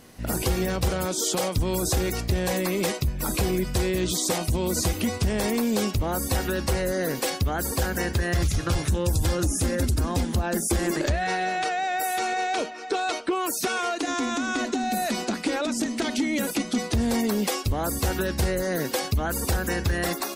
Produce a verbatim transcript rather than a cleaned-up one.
Aquele abraço só você que tem, aquele beijo só você que tem. Bota bebê, bota neném, se não for você não vai ser ninguém. Eu tô com saudade daquela sentadinha que tu tem. Bota bebê, bota neném.